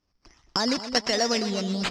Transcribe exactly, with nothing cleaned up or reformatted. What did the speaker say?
ಅಲಿಪ್ತ ಚಳವಳಿಯನ್ನು